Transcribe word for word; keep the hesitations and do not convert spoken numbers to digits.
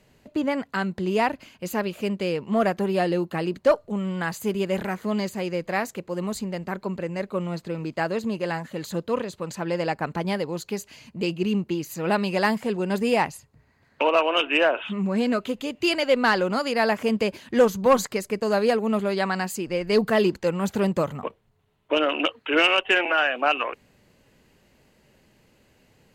Piden ampliar esa vigente moratoria al eucalipto. Una serie de razones hay detrás que podemos intentar comprender con nuestro invitado. Es Miguel Ángel Soto, responsable de la campaña de bosques de Greenpeace. Hola Miguel Ángel, buenos días. Hola, buenos días. Bueno, ¿qué, qué tiene de malo, no? Dirá la gente, los bosques, que todavía algunos lo llaman así, de, de eucalipto en nuestro entorno. Bueno, no, primero no tienen nada de malo.